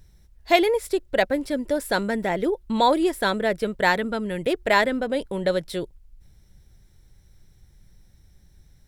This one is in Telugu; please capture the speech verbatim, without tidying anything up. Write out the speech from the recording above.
హెలెనిస్టిక్ ప్రపంచంతో సంబంధాలు మౌర్య సామ్రాజ్యం ప్రారంభం నుండే ప్రారంభమై ఉండవచ్చు.